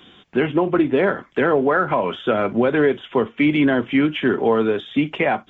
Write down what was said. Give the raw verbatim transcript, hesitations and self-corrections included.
there's nobody there. They're a warehouse, uh, whether it's for Feeding Our Future or the C CAP